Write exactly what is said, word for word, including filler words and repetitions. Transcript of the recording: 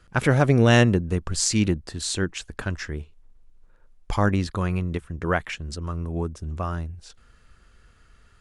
After having landed, they proceeded to search the country, parties going in different directions among the woods and vines.